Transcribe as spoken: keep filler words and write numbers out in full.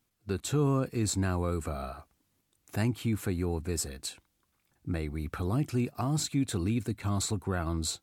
The tour is now over. Thank you for your visit. May we politely ask you to leave the castle grounds